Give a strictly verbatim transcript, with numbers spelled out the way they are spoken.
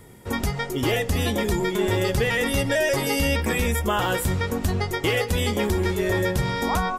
Happy New Year, Merry Merry Christmas. Happy New Year.